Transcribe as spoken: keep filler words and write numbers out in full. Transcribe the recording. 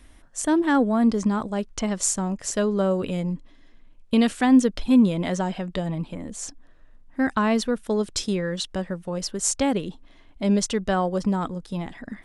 Somehow one does not like to have sunk so low in, in a friend's opinion as I have done in his. Her eyes were full of tears, but her voice was steady, and Mister Bell was not looking at her.